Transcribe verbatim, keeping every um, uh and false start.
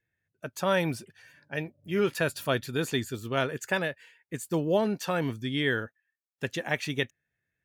at times, and you'll testify to this, Lisa, as well, it's kind of, it's the one time of the year that you actually get